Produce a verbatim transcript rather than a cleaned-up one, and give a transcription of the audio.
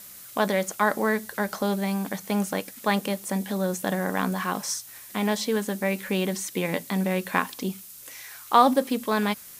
whether it's artwork or clothing or things like blankets and pillows that are around the house. I know she was a very creative spirit and very crafty. All of the people in my